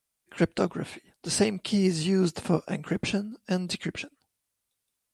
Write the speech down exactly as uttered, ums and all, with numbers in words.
Cryptography: The same key is used for encryption and decryption.